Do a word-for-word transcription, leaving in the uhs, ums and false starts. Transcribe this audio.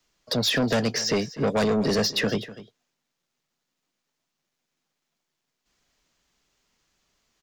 Intention d'annexer le royaume des Asturies.